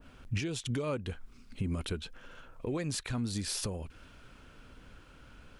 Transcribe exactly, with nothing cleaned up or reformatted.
"Just God," he muttered. "Whence comes this thought?"